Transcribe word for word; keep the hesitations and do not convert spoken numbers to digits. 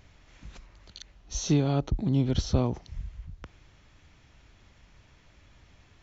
сеат универсал